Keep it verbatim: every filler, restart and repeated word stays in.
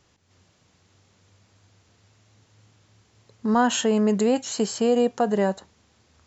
маша и медведь все серии подряд